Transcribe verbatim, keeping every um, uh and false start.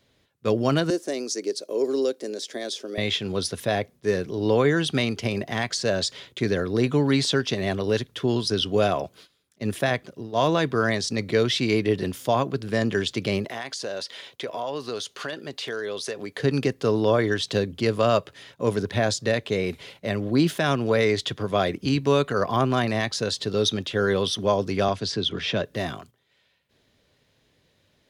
But one of the things that gets overlooked in this transformation was the fact that lawyers maintain access to their legal research and analytic tools as well. In fact, law librarians negotiated and fought with vendors to gain access to all of those print materials that we couldn't get the lawyers to give up over the past decade. And we found ways to provide ebook or online access to those materials while the offices were shut down.